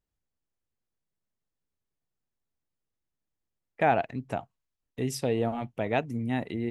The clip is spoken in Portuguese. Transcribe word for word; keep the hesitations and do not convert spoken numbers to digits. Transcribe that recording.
Cara, então, isso aí é uma pegadinha